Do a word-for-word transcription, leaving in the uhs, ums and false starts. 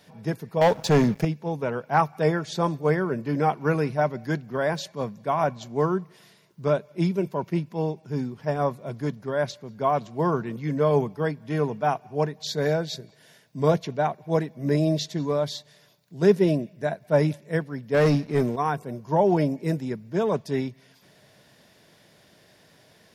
difficult to people that are out there somewhere and do not really have a good grasp of God's Word. But even for people who have a good grasp of God's Word and you know a great deal about what it says and much about what it means to us, living that faith every day in life and growing in the ability